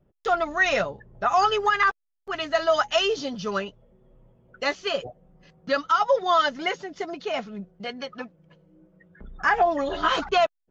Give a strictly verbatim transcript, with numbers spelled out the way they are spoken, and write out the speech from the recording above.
on the real. The only one I with is that little Asian joint. That's it. Them other ones, listen to me carefully. The, the, the, I don't like that